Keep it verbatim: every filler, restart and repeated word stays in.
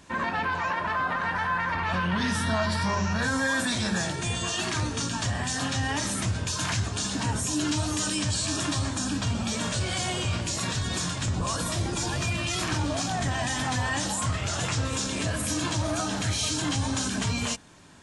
And we start from the very beginning.